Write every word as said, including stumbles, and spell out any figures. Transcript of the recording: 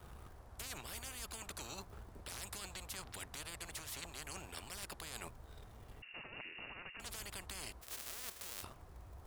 ఈ మైనర్ అకౌంట్కు బ్యాంకు అందించే వడ్డీ రేటును చూసి నేను నమ్మలేకపోయాను. దానికంటే